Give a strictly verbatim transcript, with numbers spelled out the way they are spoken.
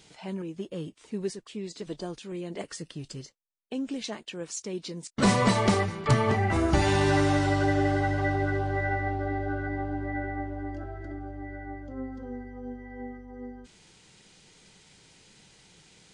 Henry the Eighth, who was accused of adultery and executed. English actor of stage and